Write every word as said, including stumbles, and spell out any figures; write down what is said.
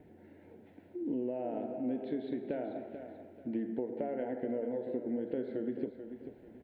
la necessità di portare anche nella nostra comunità il servizio